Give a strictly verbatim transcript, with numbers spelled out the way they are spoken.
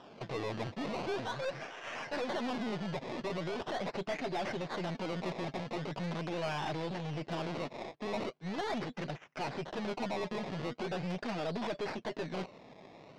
Samozrejme hviezda, lebo vieš čo, ešte taká ďalšia vec, čo nám poviem, čo si na tom konkrétne robila rôzne muzikály, že nie len, že treba s klasickým rekom, ale proste, že treba z nikoho robiť, a to si také,